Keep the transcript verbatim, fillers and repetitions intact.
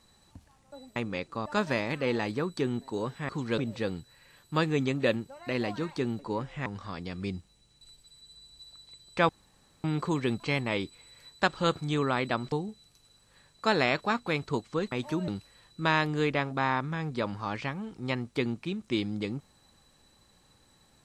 Hai mẹ con có vẻ đây là dấu chân của hai khu rừng rừng. Mọi người nhận định đây là dấu chân của hai họ nhà Min. Trong khu rừng tre này tập hợp nhiều loại động thú. Có lẽ quá quen thuộc với mấy chú mừng mà người đàn bà mang dòng họ rắn nhanh chân kiếm tìm những